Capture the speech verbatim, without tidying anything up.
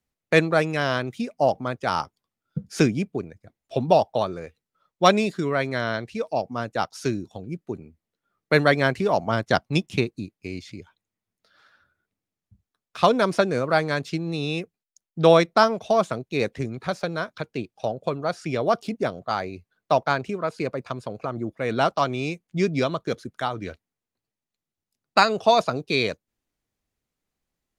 เป็นรายงานที่ออกมาจากสื่อญี่ปุ่นนะครับผมบอกก่อนเลยว่านี่คือรายงานที่ออกมาจากสื่อของญี่ปุ่นเป็นรายงานที่ออกมาจากนิเคอิเอเชียเขานำเสนอรายงานชิ้นนี้โดยตั้งข้อสังเกตถึงทัศนคติของคนรัสเซียว่าคิดอย่างไรต่อการที่รัสเซียไปทำสงครามยูเครนแล้วตอนนี้ยืดเยื้อมาเกือบสิบเก้าเดือนตั้งข้อสังเกต